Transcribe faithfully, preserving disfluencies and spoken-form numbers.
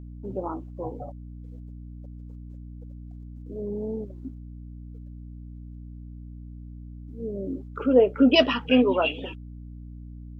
이게 많고. 음, 음, 그래. 그게 바뀐 것 같아.